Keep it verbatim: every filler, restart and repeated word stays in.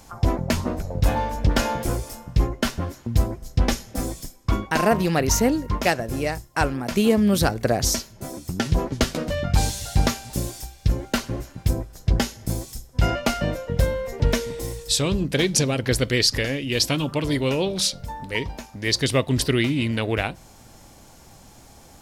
A Ràdio Maricel, cada dia al matí amb nosaltres. Són tretze barques de pesca i estan al port d'Aiguadols, bé, des que es va construir i inaugurar.